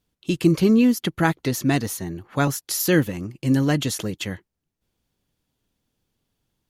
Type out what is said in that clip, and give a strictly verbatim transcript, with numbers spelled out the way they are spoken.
He continues to practice medicine whilst serving in the legislature.